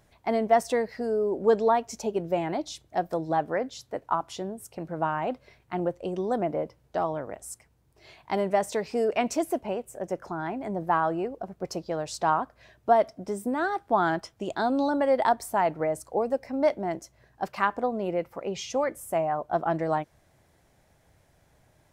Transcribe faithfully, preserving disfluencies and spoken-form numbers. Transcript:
An investor who would like to take advantage of the leverage that options can provide and with a limited dollar risk. An investor who anticipates a decline in the value of a particular stock, but does not want the unlimited upside risk or the commitment of capital needed for a short sale of underlying